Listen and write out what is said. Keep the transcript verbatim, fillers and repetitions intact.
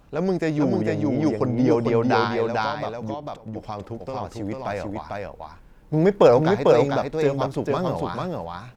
แล้วมึงจะอยู่มึงจะอยู่อยู่คนเดียวเดียวดายแล้วก็แบบอยู่ความทุกข์ตลอดชีวิตไปเหรอวะมึงไม่เปิดโอกาสให้ตัวเองแบบเจอความสุขบ้างเหรอวะ